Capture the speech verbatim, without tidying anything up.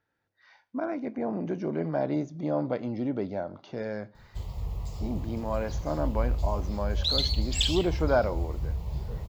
من اگه بیام اونجا جلوی مریض بیام و اینجوری بگم که این بیمارستانم با این آزمایشگاهش دیگه شورشو در آورده،